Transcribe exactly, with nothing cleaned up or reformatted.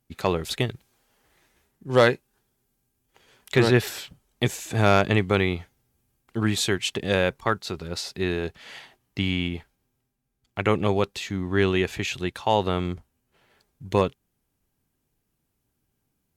color of skin. Right. Because right. if if uh, anybody researched uh, parts of this, uh, the I don't know what to really officially call them, but